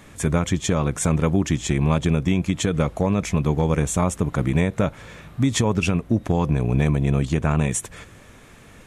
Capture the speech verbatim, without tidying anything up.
Dačića, Aleksandra Vučića i Mlađana Dinkića da konačno dogovore sastav kabineta biće održan u podne u Nemanjinoj jedanaest.